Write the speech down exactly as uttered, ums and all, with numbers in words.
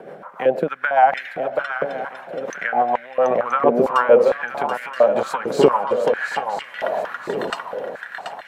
and to the back, to the back, and then the one without the threads into the front, just like so, just like so.